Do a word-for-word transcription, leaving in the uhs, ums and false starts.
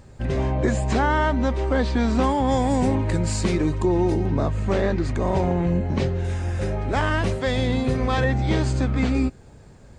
This time the pressure's on. Concede or go, my friend is gone. Life ain't what it used to be.